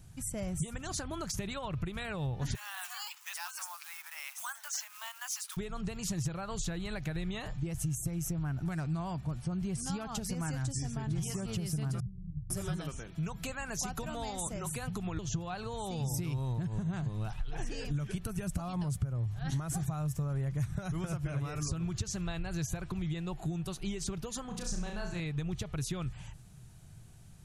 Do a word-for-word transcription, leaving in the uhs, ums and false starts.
dices? Bienvenidos al mundo exterior, primero. O sea, ya somos libres. ¿Cuántas semanas estuvieron Dennis encerrados ahí en la academia? dieciséis semanas. Bueno, no, son dieciocho no, semanas. dieciocho semanas. dieciocho semanas. Semanas. No quedan así Cuatro como meses. No quedan como los o algo. Sí, sí. Oh, oh, oh. sí. Loquitos ya estábamos, pero más zafados todavía. Vamos a firmarlo. Son muchas semanas de estar conviviendo juntos y sobre todo son muchas semanas de, de mucha presión.